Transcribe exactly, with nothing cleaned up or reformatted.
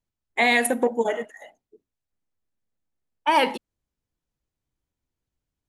É essa popularidade. É,